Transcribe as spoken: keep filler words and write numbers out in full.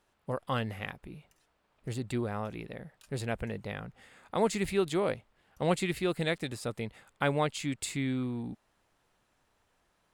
or unhappy. There's a duality there. There's an up and a down. I want you to feel joy. I want you to feel connected to something. I want you to